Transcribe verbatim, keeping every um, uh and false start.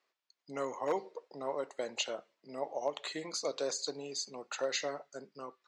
No hope, no adventure, no old kings or destinies, no treasure and no